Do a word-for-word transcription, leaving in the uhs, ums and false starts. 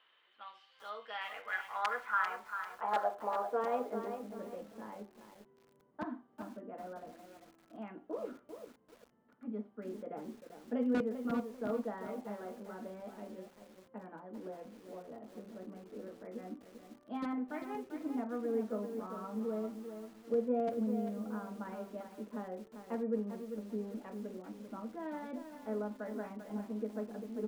smells so good. I wear it all the time. I have a small size and this is a big size. Oh, smells so good. I love it. And ooh, I just breathed it in. But anyways, it smells so good. I like love it. I just, I don't know, I live for this. This is like my favorite fragrance. And fragrance, you can never really go wrong with with it when you um, buy a gift because everybody needs perfume, everybody wants to smell good. I love fragrance, and I think it's like a beautiful